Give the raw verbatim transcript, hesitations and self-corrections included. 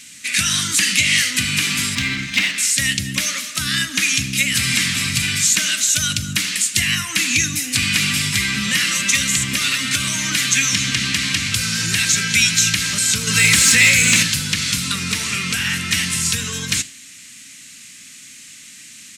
Comes again. Get set for a fine weekend. Surf's up, it's down to you. And I know just what I'm gonna do. Life's a beach, or so they say.